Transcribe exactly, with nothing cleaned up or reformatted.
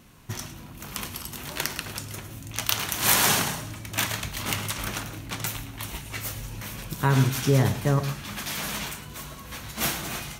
Campuchia cho